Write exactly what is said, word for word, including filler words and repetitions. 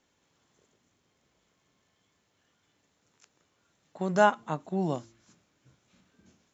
куда акула